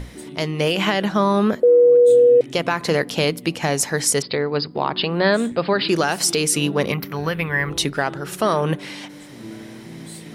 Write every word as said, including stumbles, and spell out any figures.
and they head home, get back to their kids because her sister was watching them. Before she left, Stacy went into the living room to grab her phone.